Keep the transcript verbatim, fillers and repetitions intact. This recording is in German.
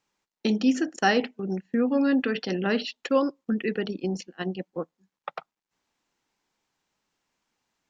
In dieser Zeit wurden Führungen durch den Leuchtturm und über die Insel angeboten.